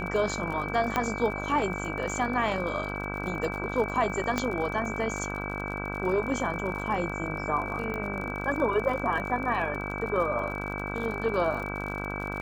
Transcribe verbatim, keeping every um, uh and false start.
个什么，但是他是做会计的，香奈儿里的做会计的，但是我当时在想，我又不想做会计，你知道吗？嗯。但是我又在想，香奈儿这个就是这个